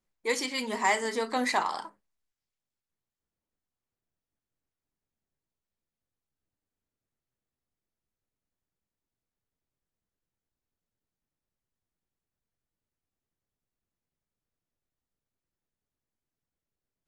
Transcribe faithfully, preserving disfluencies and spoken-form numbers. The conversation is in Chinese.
尤其是女孩子就更少了。